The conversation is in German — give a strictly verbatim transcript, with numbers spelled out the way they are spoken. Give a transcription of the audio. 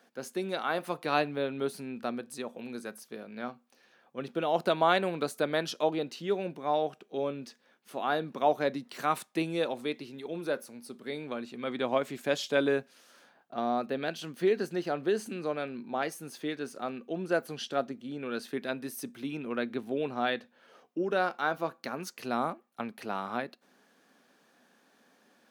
dass Dinge einfach gehalten werden müssen, damit sie auch umgesetzt werden, ja. Und ich bin auch der Meinung, dass der Mensch Orientierung braucht und vor allem braucht er die Kraft, Dinge auch wirklich in die Umsetzung zu bringen, weil ich immer wieder häufig feststelle, äh, den Menschen fehlt es nicht an Wissen, sondern meistens fehlt es an Umsetzungsstrategien oder es fehlt an Disziplin oder Gewohnheit oder einfach ganz klar an Klarheit.